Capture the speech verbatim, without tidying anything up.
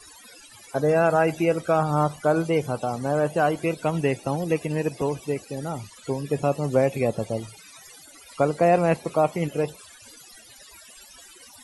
अरे यार आईपीएल का हाँ कल देखा था मैं। वैसे आईपीएल कम देखता हूँ लेकिन मेरे दोस्त देखते हैं ना, तो उनके साथ मैं बैठ गया था कल। कल का यार मैच तो काफ़ी इंटरेस्ट